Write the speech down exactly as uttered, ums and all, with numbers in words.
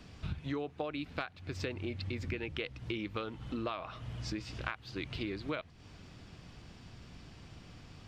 your body fat percentage is going to get even lower. So this is absolute key as well.